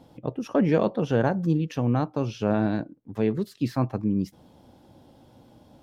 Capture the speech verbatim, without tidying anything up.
Otóż chodzi o to, że radni liczą na to, że wojewódzki sąd administracyjny